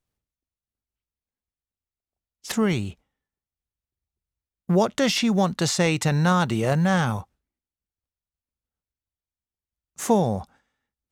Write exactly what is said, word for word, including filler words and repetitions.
Three. What does she want to say to Nadia now? Four.